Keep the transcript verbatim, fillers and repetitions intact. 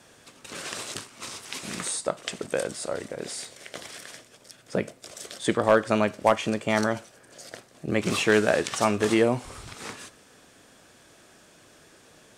I'm stuck to the bed. Sorry, guys. It's like super hard because I'm like watching the camera and making sure that it's on video.